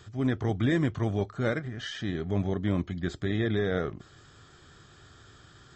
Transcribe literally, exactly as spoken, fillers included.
pune probleme, provocări și vom vorbi un pic despre ele.